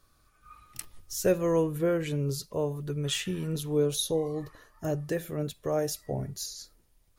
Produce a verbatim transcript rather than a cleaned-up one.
Several versions of the machines were sold at different price points.